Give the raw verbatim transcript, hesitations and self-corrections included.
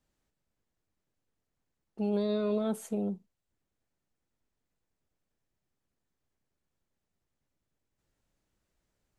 Não, não assino.